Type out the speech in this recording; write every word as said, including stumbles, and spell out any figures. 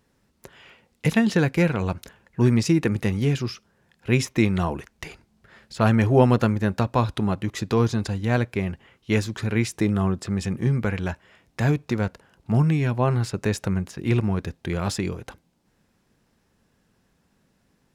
Edellisellä kerralla luimme siitä, miten Jeesus ristiin naulittiin. Saimme huomata, miten tapahtumat yksi toisensa jälkeen Jeesuksen ristiinnaulitsemisen ympärillä täyttivät monia vanhassa testamentissa ilmoitettuja asioita.